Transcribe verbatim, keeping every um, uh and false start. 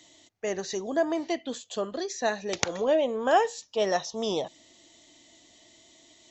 pero seguramente tus sonrisas le conmueven más que las mías.